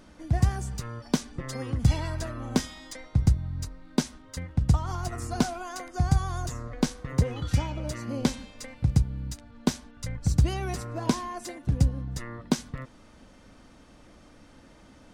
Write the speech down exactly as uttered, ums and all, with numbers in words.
Between heaven and all that surrounds us, there are travelers here, spirits passing through.